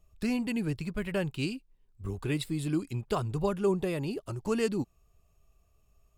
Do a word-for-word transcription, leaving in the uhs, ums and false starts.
కొత్త ఇంటిని వెతికి పెట్టడానికి బ్రోకరేజ్ ఫీజులు ఇంత అందుబాటులో ఉంటాయని అనుకోలేదు.